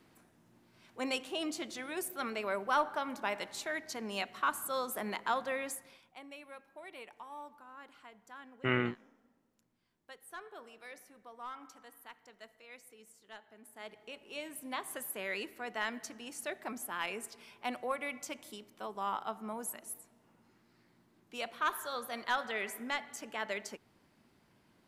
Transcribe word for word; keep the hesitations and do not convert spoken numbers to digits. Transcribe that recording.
When they came to Jerusalem, they were welcomed by the church and the apostles and the elders, and they reported all God had done with mm. them. But some believers who belonged to the sect of the Pharisees stood up and said, "It is necessary for them to be circumcised and ordered to keep the law of Moses." The apostles and elders met together to